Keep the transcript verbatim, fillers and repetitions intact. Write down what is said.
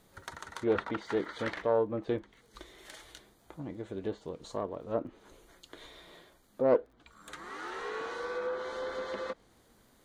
U S B sticks to install them into. Probably good for the distillate slab like that. But